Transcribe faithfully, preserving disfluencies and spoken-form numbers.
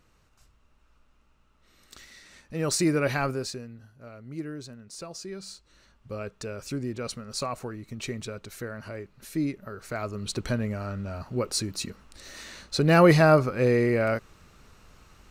And you'll see that I have this in uh, meters and in Celsius, but uh, through the adjustment in the software, you can change that to Fahrenheit, feet, or fathoms, depending on uh, what suits you. So now we have a uh,